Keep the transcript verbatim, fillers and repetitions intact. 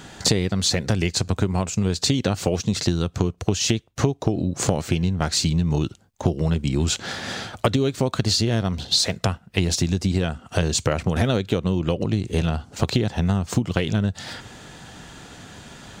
til Adam Sander, lektor på Københavns Universitet og forskningsleder på et projekt på K U for at finde en vaccine mod coronavirus. Og det er jo ikke for at kritisere Adam Sander, at jeg stillede de her øh, spørgsmål. Han har jo ikke gjort noget ulovligt eller forkert. Han har fulgt reglerne.